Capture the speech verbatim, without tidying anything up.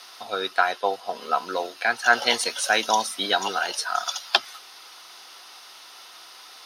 我去大埔紅林路間餐廳食西多士飲奶茶